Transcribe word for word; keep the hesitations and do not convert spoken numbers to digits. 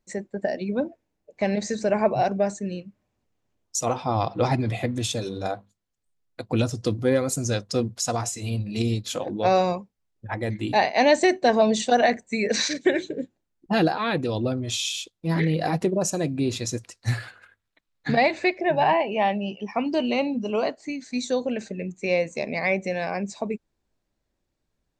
ستة تقريبا. كان نفسي بصراحة أبقى أربع سنين. صراحة الواحد ما بيحبش ال- الكليات الطبية مثلا زي الطب سبع سنين ليه إن شاء الله اه. الحاجات دي. أنا ستة فمش فارقة كتير. لا لا عادي والله، مش يعني اعتبرها سنة الجيش يا ستي. ما هي الفكرة بقى، يعني الحمد لله إن دلوقتي في شغل في الامتياز، يعني عادي. أنا عندي صحابي